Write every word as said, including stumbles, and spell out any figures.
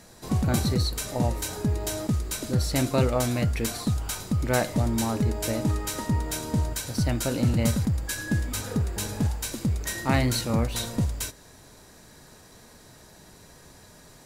consists of the sample or matrix dry on multiplate, the sample inlet, ion source,